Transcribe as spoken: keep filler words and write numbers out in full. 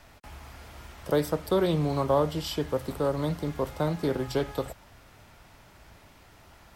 Tra i fattori immunologici è particolarmente importante il rigetto acquatico.